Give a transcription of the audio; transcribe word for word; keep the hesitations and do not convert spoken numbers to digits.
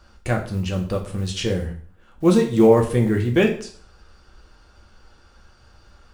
Captain jumped up from his chair. Was it your finger he bit?